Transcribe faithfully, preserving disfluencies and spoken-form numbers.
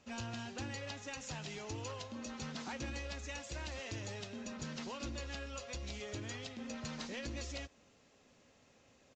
Dale gracias a Dios, ay, dale gracias a Él por tener lo que tiene, el que siempre